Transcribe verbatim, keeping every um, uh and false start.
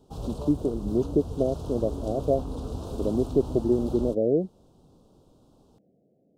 die Psyche und Muskelschmerzen oder Kater oder Muskelprobleme generell.